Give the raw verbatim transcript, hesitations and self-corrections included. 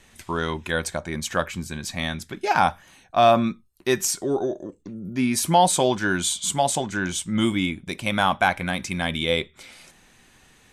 through. Garrett's got the instructions in his hands. But yeah, um, it's or, or, the Small Soldiers, Small Soldiers movie that came out back in nineteen ninety-eight.